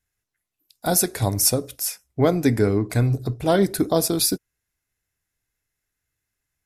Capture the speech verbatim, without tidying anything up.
As a concept, Wendigo can apply to other situations.